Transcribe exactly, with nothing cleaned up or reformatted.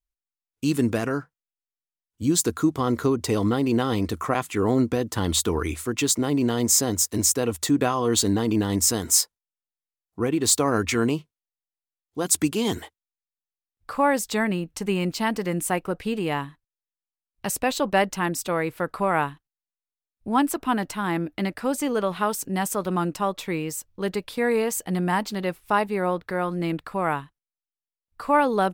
Even better? Use the coupon code tail ninety-nine to craft your own bedtime story for just ninety-nine cents instead of two dollars and ninety-nine cents. Ready to start our journey? Let's begin! Cora's Journey to the Enchanted Encyclopedia. A special bedtime story for Cora. Once upon a time, in a cozy little house nestled among tall trees, lived a curious and imaginative five-year-old girl named Cora. Cora loved